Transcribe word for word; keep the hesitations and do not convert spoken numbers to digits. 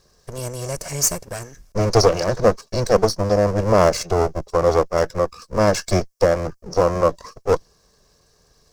Milyen élethelyzetben? Mint az anyáknak? Inkább azt mondanám, hogy más dolguk van az apáknak. Másképpen vannak ott